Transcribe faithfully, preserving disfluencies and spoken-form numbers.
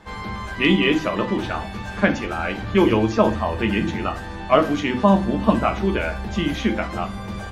年也小了不少，看起来又有校草的颜值了，而不是发福胖大叔的既视感了。